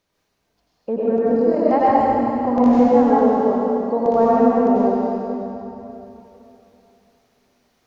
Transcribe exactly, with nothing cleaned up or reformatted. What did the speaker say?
El proceso de caza comenzó en agosto, con cuatro vuelos.